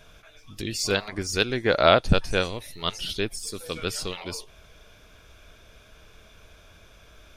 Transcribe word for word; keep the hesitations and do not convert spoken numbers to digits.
Durch seine gesellige Art hat Herr Hoffmann stets zur Verbesserung des